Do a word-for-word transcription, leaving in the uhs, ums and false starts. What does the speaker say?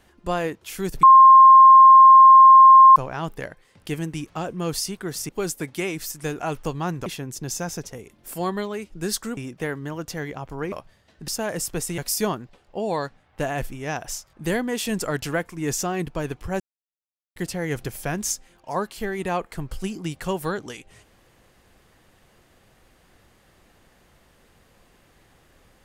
But truth be out there, given the utmost secrecy was the Geifs del Alto Mando necessitate. Formerly, this group, their military operation, Fuerza Especial Acción, or the F E S. Their missions are directly assigned by the President and Secretary of Defense, are carried out completely covertly,